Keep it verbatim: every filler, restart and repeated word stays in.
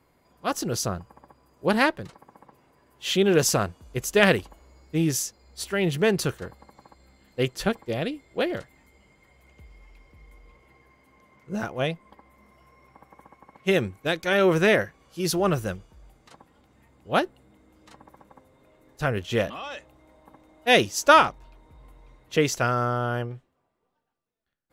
Matsuno-san, what happened? Shinoda-san, it's Daddy. These strange men took her. They took Daddy? Where? That way? Him, that guy over there. He's one of them. What? Time to jet. Hey, stop! Chase time.